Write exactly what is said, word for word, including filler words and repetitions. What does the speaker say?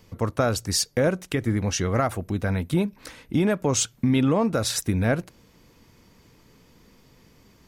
ρεπορτάζ της ΕΡΤ και τη δημοσιογράφου που ήταν εκεί είναι πως μιλώντας στην ΕΡΤ